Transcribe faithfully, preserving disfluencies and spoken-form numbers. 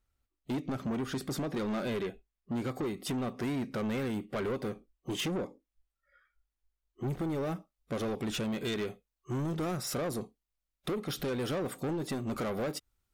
Ит, нахмурившись, посмотрел на Эри. Никакой темноты, тоннелей, полета. Ничего. «Не поняла», – пожала плечами Эри. «Ну да, сразу. Только что я лежала в комнате на кровати,